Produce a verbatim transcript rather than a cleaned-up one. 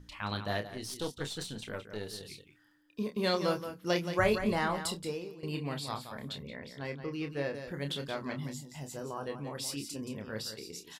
talent that is still persistent throughout the city? You know, look, like, like right, right now, now, today, we need more software engineers. And I believe the provincial government has, has allotted more seats in the universities.